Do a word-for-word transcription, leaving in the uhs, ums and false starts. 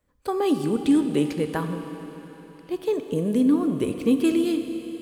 تو میں یوٹیوب دیکھ لیتا ہوں، لیکن ان دنوں دیکھنے کے لیے